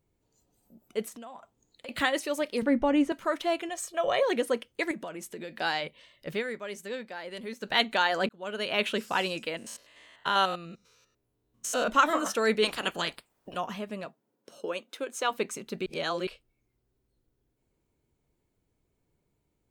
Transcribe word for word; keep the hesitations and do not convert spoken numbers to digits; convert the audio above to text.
it's not. It kind of feels like everybody's a protagonist in a way. Like, it's like, everybody's the good guy. If everybody's the good guy, then who's the bad guy? Like, what are they actually fighting against? Um, so apart from the story being kind of, like, not having a point to itself, except to be, yeah, like,